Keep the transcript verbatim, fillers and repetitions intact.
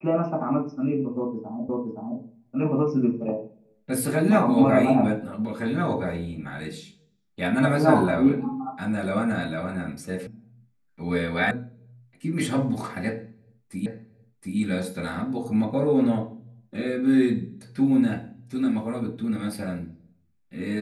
تلاقي نفسك عملت صينيه بطاطس، عملت بطاطس، عملت صينيه بطاطس بالفراخ. بس خلينا معمره واقعيين بقى. بقى- خلينا واقعيين معلش. يعني انا خلينا مثلا لو واقعيين. انا لو انا لو انا مسافر و- وقاعد، اكيد مش هطبخ حاجات تقيله تقيله يا اسطى. انا هطبخ مكرونه، آه، بيض، تونه تونه مكرونه بالتونه مثلا،